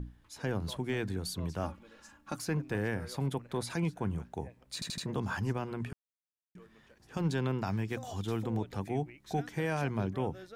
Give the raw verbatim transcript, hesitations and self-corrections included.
사연 소개해드렸습니다. 학생 때 성적도 상위권이었고 칭찬도 많이 받는 편. 현재는 남에게 거절도 못하고 꼭 해야 할 말도